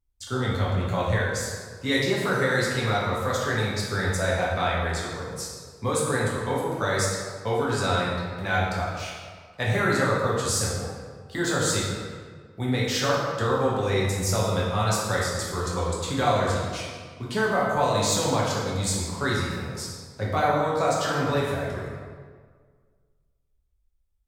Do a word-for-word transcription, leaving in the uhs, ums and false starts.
grooming company called Harris. The idea for Harris came out of a frustrating experience I had buying razor blades. Most brands were overpriced, overdesigned, and out of touch. At Harry's, our approach is simple. Here's our secret. We make sharp, durable blades and sell them at honest prices for as low as two dollars each. We care about quality so much that we do some crazy things, like buy a world-class German blade factory.